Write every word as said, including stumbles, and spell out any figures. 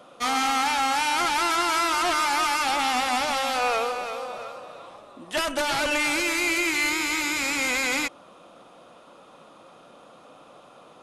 जद अली